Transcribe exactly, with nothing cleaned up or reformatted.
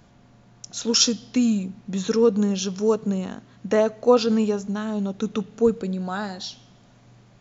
слушай ты безродные животные да я кожаный я знаю но ты тупой понимаешь